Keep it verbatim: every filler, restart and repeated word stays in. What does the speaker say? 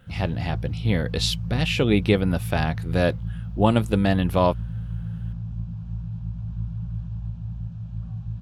hadn't happened here, especially given the fact that one of the men involved